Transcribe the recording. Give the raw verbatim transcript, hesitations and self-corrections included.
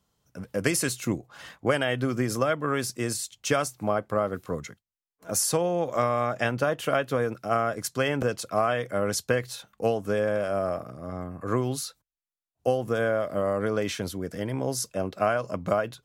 This is true. When I do these libraries, it's just my private project. So, uh, and I try to uh, explain that I uh, respect all the uh, uh, rules, all the uh, relations with animals, and I'll abide